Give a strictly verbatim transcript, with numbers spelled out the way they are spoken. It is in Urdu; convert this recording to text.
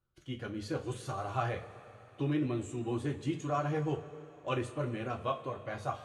کی کمی سے غصہ آ رہا ہے۔ تم ان منصوبوں سے جی چرا رہے ہو اور اس پر میرا وقت اور پیسہ